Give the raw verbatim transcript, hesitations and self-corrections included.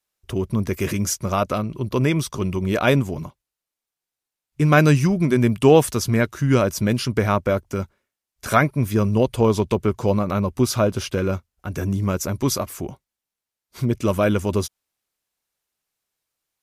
Tot nun der geringsten Rat an Unternehmensgründung je Einwohner. In meiner Jugend in dem Dorf, das mehr Kühe als Menschen beherbergte, tranken wir Nordhäuser Doppelkorn an einer Bushaltestelle, an der niemals ein Bus abfuhr. Mittlerweile wurde